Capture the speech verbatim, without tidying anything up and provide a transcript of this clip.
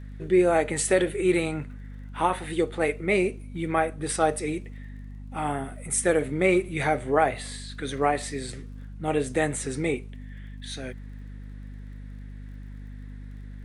It'd be like instead of eating half of your plate meat, you might decide to eat, uh, instead of meat, you have rice, because rice is not as dense as meat. So